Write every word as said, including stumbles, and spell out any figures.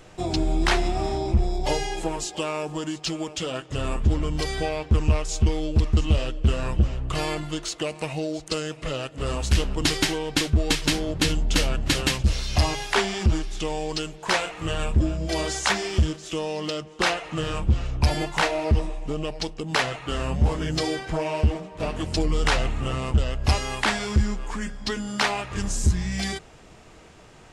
Up front style, ready to attack now. Pulling the parking lot slow with the lag down. Convicts got the whole thing packed now. Step in the club, the wardrobe intact now. I feel it on and crack now. Ooh, I see it all at back now. I'ma call them, then I put the mat down. Money no problem, pocket full of that now. I feel you creeping, I can see it.